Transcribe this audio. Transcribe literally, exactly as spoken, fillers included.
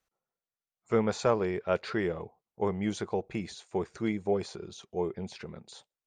Vermicelli a trio, or musical piece for three voices or instruments.